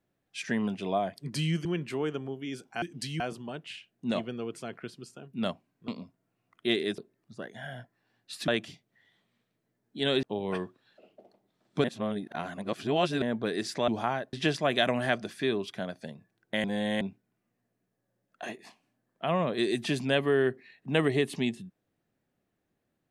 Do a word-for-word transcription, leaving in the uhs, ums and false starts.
stream in July. Do you enjoy the movies? As, do you as much? No. Even though it's not Christmas time? No. no. It, it's, it's like, ah, it's too, like, you know, or, but it's only, I don't go for watch it, but it's like too hot. It's just like I don't have the feels kind of thing. And then, I, I don't know. It, it just never, never hits me to.